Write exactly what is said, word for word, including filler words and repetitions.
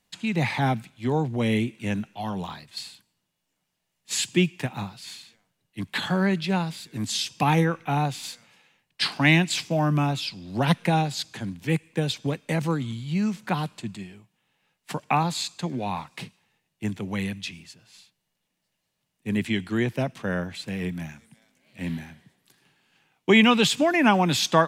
ask you to have your way in our lives. Speak to us, encourage us, inspire us, transform us, wreck us, convict us, whatever you've got to do for us to walk in the way of Jesus. And if you agree with that prayer, say amen. Amen. Amen. Well, you know, this morning I want to start